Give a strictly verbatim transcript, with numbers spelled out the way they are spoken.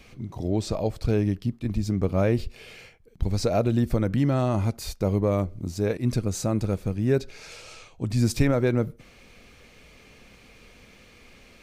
große Aufträge gibt in diesem Bereich. Professor Erdely von der B I M A hat darüber sehr interessant referiert. Und dieses Thema werden wir